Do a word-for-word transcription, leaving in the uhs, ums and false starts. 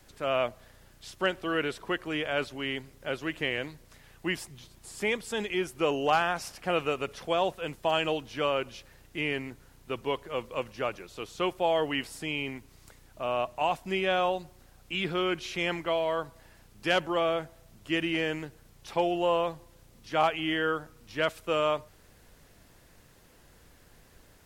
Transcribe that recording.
Uh, sprint through it as quickly as we as we can. We've Samson is the last, kind of the, the twelfth and final judge in the book of, of Judges. So, so far we've seen uh, Othniel, Ehud, Shamgar, Deborah, Gideon, Tola, Jair, Jephthah,